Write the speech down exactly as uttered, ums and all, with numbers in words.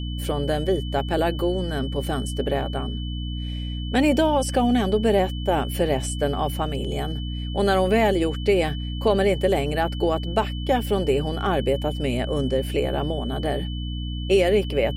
från den vita pelargonen på fönsterbrädan. Men idag ska hon ändå berätta för resten av familjen. Och när hon väl gjort det kommer det inte längre att gå att backa från det hon arbetat med under flera månader. Erik vet